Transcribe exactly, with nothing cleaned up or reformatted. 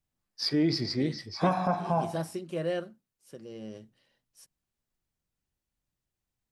Sí, sí, sí, Y, sí, sí. y quizás sin querer se le,